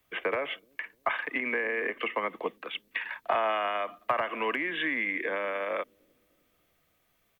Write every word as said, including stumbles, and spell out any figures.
αριστεράς είναι εκτός πραγματικότητας. Α, παραγνωρίζει α,